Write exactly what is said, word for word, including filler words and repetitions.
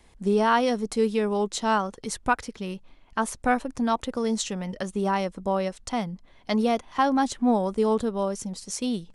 The eye of a two-year-old child is practically as perfect an optical instrument as the eye of a boy of ten, and yet how much more the older boy seems to see.